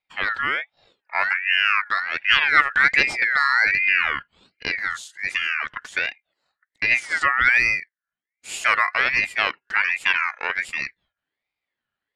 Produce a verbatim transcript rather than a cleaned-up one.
好的，好的，你要把这些来，你要实现的是，你是在受到而你想感谢我的心。